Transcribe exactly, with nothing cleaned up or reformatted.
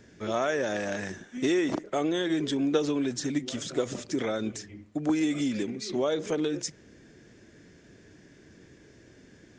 hayi hayi hayi hey angeke nje umuntu azongilethela igift ka fifty rand ubuyekile mos why kufanele